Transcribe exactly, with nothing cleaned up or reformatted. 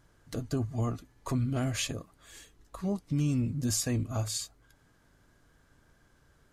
that the word commercial could mean the same as